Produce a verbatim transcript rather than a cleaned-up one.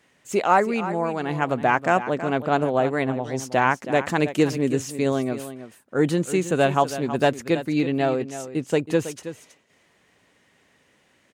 See, I read more when I have a backup, like when I've gone to the library and have a whole stack. That kind of gives me this feeling of urgency, so that helps me. But that's good for you to know. It's it's like just